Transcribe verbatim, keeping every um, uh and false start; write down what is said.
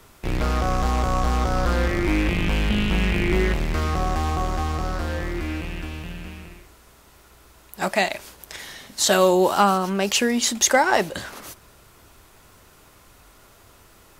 Okay, so um, make sure you subscribe.